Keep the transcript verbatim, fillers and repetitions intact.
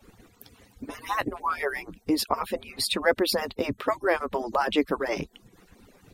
Manhattan wiring is often used to represent a programmable logic array.